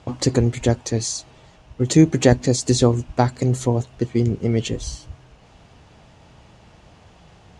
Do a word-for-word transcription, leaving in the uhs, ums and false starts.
Opticon projectors, where two projectors dissolve back and forth between images.